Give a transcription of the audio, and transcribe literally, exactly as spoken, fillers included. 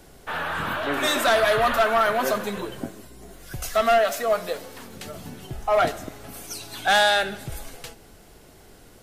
Please, I, I want, I want, I want something good. Camera, I see on them. All right, and